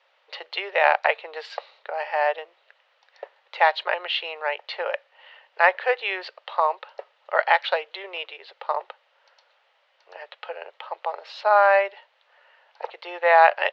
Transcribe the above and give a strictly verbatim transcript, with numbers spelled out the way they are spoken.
to do that, I can just go ahead and attach my machine right to it. Now, I could use a pump, or actually I do need to use a pump. I'm going to have to put in a pump on the side. I could do that. I,